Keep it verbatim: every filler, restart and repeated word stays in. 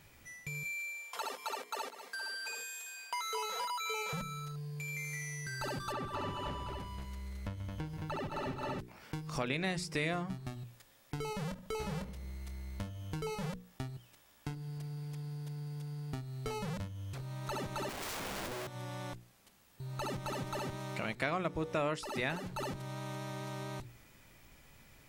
Colina Estero. Que me cago en la puta hostia.